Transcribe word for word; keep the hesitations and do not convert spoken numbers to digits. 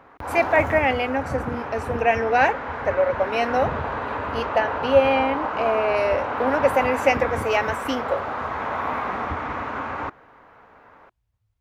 Sí, Python en Linux es un, es un gran lugar, te lo recomiendo. Y también eh, uno que está en el centro que se llama cinco.